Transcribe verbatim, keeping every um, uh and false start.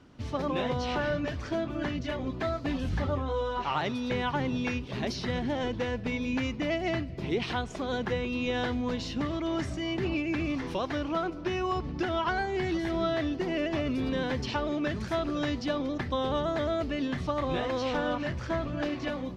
ناجحة متخرجة وطاب الفرح، علي علي هالشهادة باليدين، هي حصاد أيام وشهور وسنين، فضل ربي وبدعاء الوالدين، ناجحة ومتخرجة وطاب الفرح، ناجحة متخرجة